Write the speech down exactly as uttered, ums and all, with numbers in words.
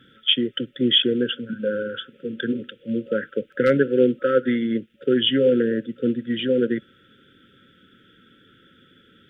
tutti insieme sul, sul contenuto. Comunque ecco, grande volontà di coesione, di condivisione dei